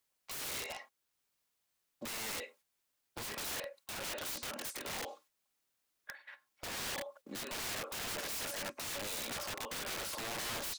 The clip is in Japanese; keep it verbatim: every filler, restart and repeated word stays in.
で、おせっかいアルバイトしてたんですけど、その、自分の会社した先輩に、まあ、そういうことを相談し